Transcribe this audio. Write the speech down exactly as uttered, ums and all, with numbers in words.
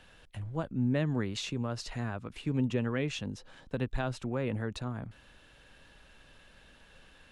And what memories she must have of human generations that had passed away in her time.